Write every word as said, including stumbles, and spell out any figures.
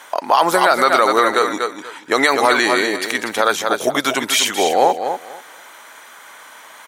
아무 생각 안 나더라고요. 그러니까, 그러니까 영양 관리 특히 좀 잘하시고 고기도 좀 드시고